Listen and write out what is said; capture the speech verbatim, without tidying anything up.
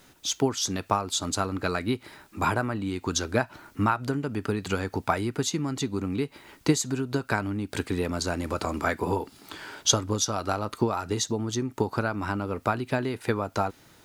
Sports Nepal सञ्चालनका लागि भाडामा लिएको जग्गा मापदण्ड विपरीत रहेको पाइएपछि मन्त्री गुरुङले त्यस विरुद्ध कानुनी प्रक्रियामा जाने बताउनु भएको हो। सर्वोच्च अदालतको आदेश बमोजिम पोखरा महानगरपालिकाले फेवा ताल